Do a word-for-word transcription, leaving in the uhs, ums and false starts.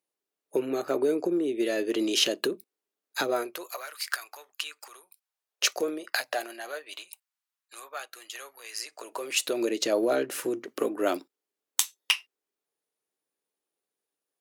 Omu mwaka gw'enkumi ibiri abiri n'ishatu abantu abarikuhika nk'obukaikuru kikumi ataano na babiri nibo baatungire obuhwezi kuruga omu kitongore kya World Food Program.